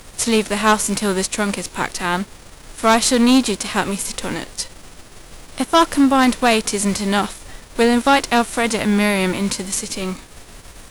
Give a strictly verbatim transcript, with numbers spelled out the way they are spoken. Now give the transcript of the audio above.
to leave the house until this trunk is packed, Anne, for I shall need you to help me sit on it. If our combined weight isn't enough, we'll invite Elfreda and Miriam into the sitting.